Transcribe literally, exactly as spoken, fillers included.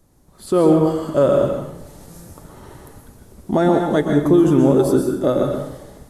So, uh, my, my conclusion was that, uh,